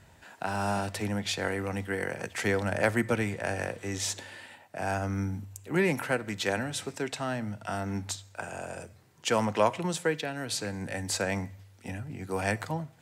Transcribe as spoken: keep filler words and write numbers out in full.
uh, Tina McSherry, Ronnie Greer, uh, Triona, everybody uh, is um, really incredibly generous with their time. And uh, John McLaughlin was very generous in, in saying, you know, you go ahead, Colin.